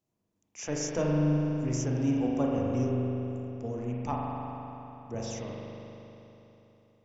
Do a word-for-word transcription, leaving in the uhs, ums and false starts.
Tristan recently opened a new Boribap restaurant.